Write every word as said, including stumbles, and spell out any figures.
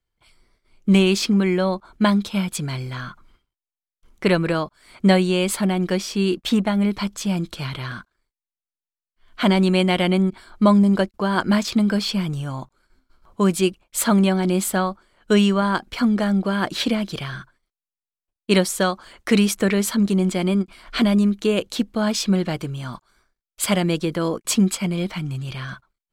내 식물로 많게 하지 말라. 그러므로 너희의 선한 것이 비방을 받지 않게 하라. 하나님의 나라는 먹는 것과 마시는 것이 아니요 오직 성령 안에서 의와 평강과 희락이라. 이로써 그리스도를 섬기는 자는 하나님께 기뻐하심을 받으며 사람에게도 칭찬을 받느니라.